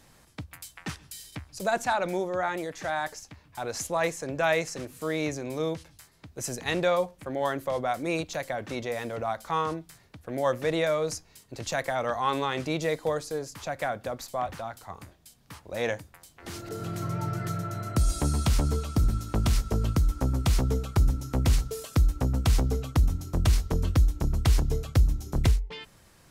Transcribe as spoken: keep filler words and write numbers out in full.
So that's how to move around your tracks, how to slice and dice and freeze and loop. This is Endo. For more info about me, check out D J endo dot com. For more videos and to check out our online D J courses, check out dubspot dot com. Later.